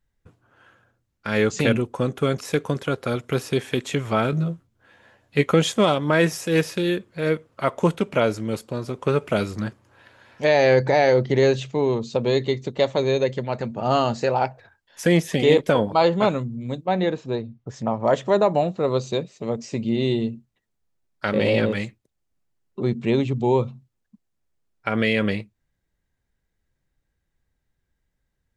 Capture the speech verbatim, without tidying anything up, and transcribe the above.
Aí eu quero Sim. o quanto antes ser contratado para ser efetivado e continuar. Mas esse é a curto prazo, meus planos a curto prazo, né? É, eu- é, eu queria, tipo, saber o que que tu quer fazer daqui a um tempão, sei lá. Sim, sim. Porque, pô, Então, mas, a- mano, muito maneiro isso daí. Por sinal, eu acho que vai dar bom pra você. Você vai conseguir amém, é, amém. o emprego de boa. Amém, amém.